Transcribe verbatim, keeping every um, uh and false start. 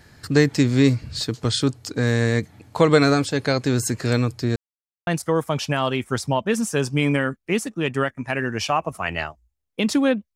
די טבעי, שפשוט כל בן אדם שהכרתי וסקרן אותי. Store functionality for small businesses, meaning they're basically a direct competitor to Shopify now. Intuit